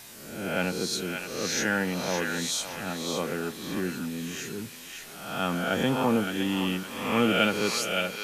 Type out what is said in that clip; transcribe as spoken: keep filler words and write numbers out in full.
benefits of, of sharing intelligence um, with other peers in the industry. Um, I think one of the one of the benefits that